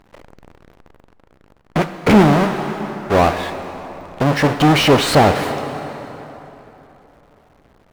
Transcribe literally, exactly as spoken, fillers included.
What? Introduce yourself.